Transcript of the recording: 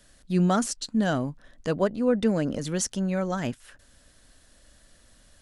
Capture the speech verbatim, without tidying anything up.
You must know that what you are doing is risking your life.